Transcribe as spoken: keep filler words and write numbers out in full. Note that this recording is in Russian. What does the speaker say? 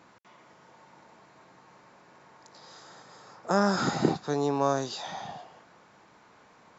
а понимай